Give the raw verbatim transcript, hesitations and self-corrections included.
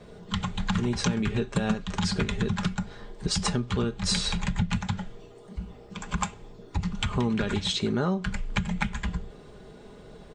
Anytime you hit that, it's going to hit this template home dot H T M L.